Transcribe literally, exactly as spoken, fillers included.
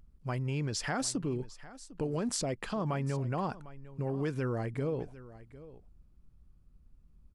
My name is Hassebu, but whence I come I know not, nor whither I go.